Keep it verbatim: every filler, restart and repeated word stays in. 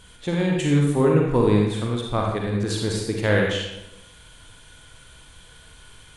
Javert drew four napoleons from his pocket and dismissed the carriage.